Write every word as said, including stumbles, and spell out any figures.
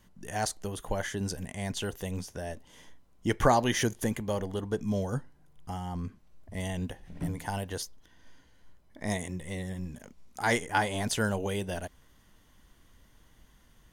ask those questions and answer things that you probably should think about a little bit more, um, and and kind of just and and I I answer in a way that I